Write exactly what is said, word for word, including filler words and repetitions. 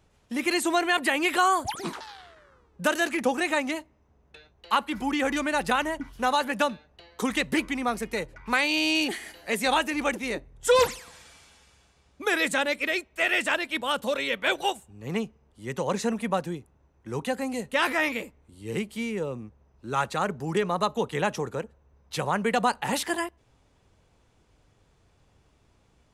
लेकिन इस उम्र में आप जाएंगे कहाँ? दर दर की ठोकरें खाएंगे। आपकी बूढ़ी हड्डियों में ना जान है ना आवाज में दम। खुल के भीख भी नहीं मांग सकते। मैं ऐसी आवाज देनी पड़ती है। चुप! मेरे जाने की नहीं तेरे जाने की बात हो रही है बेवकूफ। नहीं नहीं, ये तो और शर्म की बात हुई। लोग क्या कहेंगे? क्या कहेंगे? यही कि लाचार बूढ़े माँ बाप को अकेला छोड़कर जवान बेटा बाहर ऐश कर रहा है।